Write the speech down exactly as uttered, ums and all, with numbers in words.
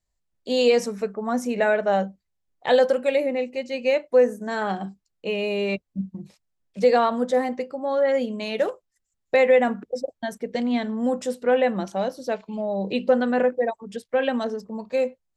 Y eso fue como así, la verdad. Al otro colegio en el que llegué, pues nada, eh, llegaba mucha gente como de dinero, pero eran personas que tenían muchos problemas, ¿sabes? O sea, como, y cuando me refiero a muchos problemas, es como que